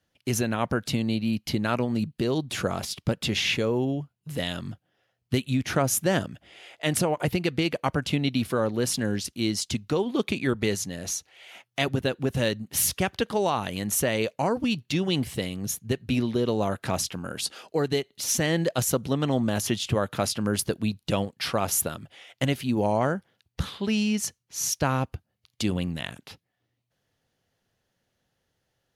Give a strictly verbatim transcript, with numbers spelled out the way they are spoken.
is an opportunity to not only build trust, but to show them that you trust them. And so I think a big opportunity for our listeners is to go look at your business at, with a, with a skeptical eye and say, are we doing things that belittle our customers or that send a subliminal message to our customers that we don't trust them? And if you are, please stop doing that.